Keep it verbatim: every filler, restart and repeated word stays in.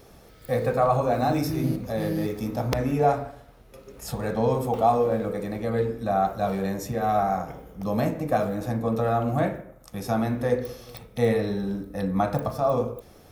este trabajo de análisis eh, de distintas medidas, sobre todo enfocado en lo que tiene que ver la, la violencia doméstica, la violencia en contra de la mujer. Precisamente el, el martes pasado